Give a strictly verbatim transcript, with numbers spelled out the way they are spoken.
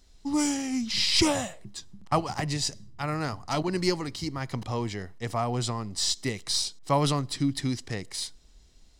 Holy shit. I, I just, I don't know. I wouldn't be able to keep my composure if I was on sticks, if I was on two toothpicks.